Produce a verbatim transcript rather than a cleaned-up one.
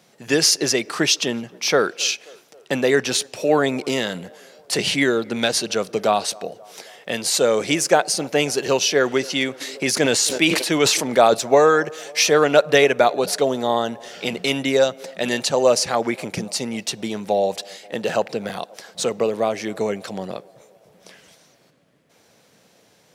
This is a Christian church, and they are just pouring in to hear the message of the gospel. And so he's got some things that he'll share with you. He's going to speak to us from God's word, share an update about what's going on in India, and then tell us how we can continue to be involved and to help them out. So Brother Raju, go ahead and come on up.